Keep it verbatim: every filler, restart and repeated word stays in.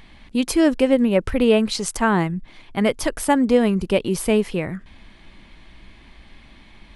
You two have given me a pretty anxious time, and it took some doing to get you safe here.